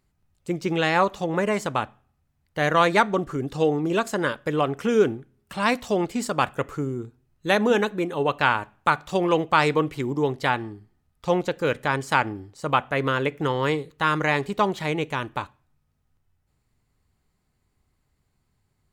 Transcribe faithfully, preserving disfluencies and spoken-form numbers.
จริงๆแล้วธงไม่ได้สะบัดแต่รอยยับบนผืนธงมีลักษณะเป็นลอนคลื่นคล้ายธงที่สะบัดกระพือและเมื่อนักบินอวกาศปักธงลงไปบนผิวดวงจันทร์ธงจะเกิดการสั่นสะบัดไปมาเล็กน้อยตามแรงที่ต้องใช้ในการปัก